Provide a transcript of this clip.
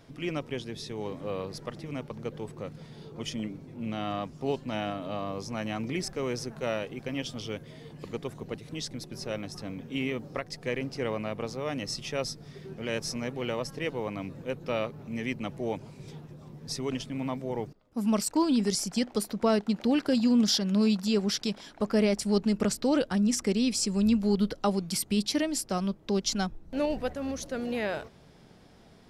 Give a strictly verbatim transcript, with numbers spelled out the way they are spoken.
Дисциплина, прежде всего, спортивная подготовка, очень плотное знание английского языка и, конечно же, подготовка по техническим специальностям. И практикоориентированное образование сейчас является наиболее востребованным. Это видно по сегодняшнему набору. В морской университет поступают не только юноши, но и девушки. Покорять водные просторы они, скорее всего, не будут, а вот диспетчерами станут точно. Ну, потому что мне